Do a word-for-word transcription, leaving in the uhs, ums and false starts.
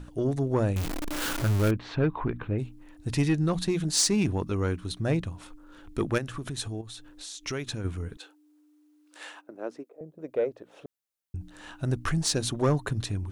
all the way, and rode so quickly that he did not even see what the road was made of, but went with his horse straight over it. And as he came to the gate it flew open, and the princess welcomed him with